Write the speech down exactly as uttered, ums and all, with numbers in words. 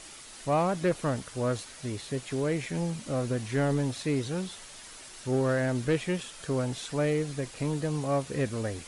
Far different was the situation of the German Caesars, who were ambitious to enslave the kingdom of Italy.